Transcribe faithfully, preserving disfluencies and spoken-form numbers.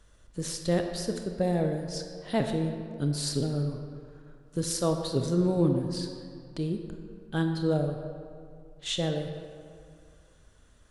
The steps of the bearers, heavy and slow, the sobs of the mourners, deep and low. Shelley.